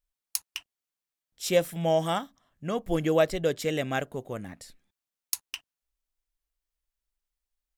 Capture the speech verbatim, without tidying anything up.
Chef Moha nopuonjowa tedo ochele mar coconut.